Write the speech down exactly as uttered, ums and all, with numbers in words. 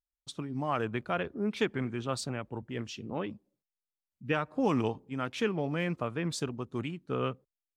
nostru mare, de care începem deja să ne apropiem și noi, de acolo, din acel moment, avem sărbătorită